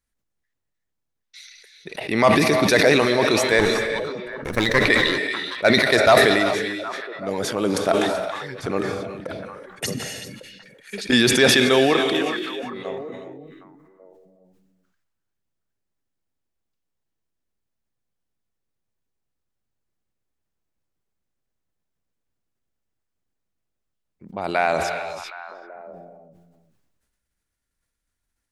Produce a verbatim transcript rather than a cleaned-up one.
Y Mapi es que escuché casi lo mismo que ustedes. La única que, la única que estaba feliz. No, eso no le gustaba. Eso no le... Si yo estoy haciendo burpees. No. Baladas.